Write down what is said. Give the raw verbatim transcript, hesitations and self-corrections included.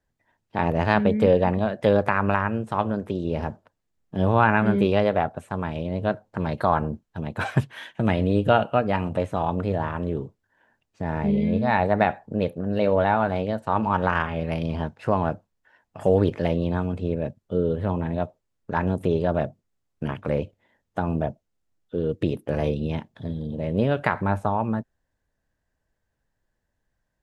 ใช่แต่ถ้าอืไปเจอกันก็มเจอตามร้านซ้อมดนตรีอะครับเออเพราะว่านักดนตรีก็อืมจะแบบสมัยนี้ก็สมัยก่อนสมัยก่อนสมัยนี้ก็ก็ยังไปซ้อมที่ร้านอยู่ใช่อืเดี๋ยวนี้ก็อาจจะมแบบเน็ตมันเร็วแล้วอะไรก็ซ้อมออนไลน์อะไรอย่างเงี้ยครับช่วงแบบโควิดอะไรอย่างงี้เนอะบางทีแบบเออช่วงนั้นก็ร้านดนตรีก็แบบหนักเลยต้องแบบเออปิดอะไรอย่างเงี้ยเออแต่นี้ก็กลับมาซ้อมมา